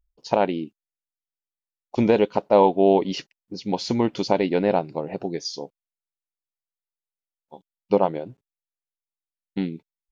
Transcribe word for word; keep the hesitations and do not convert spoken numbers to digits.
차라리 군대를 갔다 오고 이십, 뭐 스물두 살에 연애란 걸 해보겠어. 어, 너라면. 음,